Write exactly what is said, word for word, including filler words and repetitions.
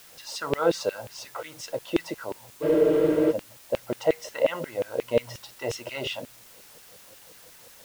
serosa secretes a cuticle that protects the embryo against desiccation.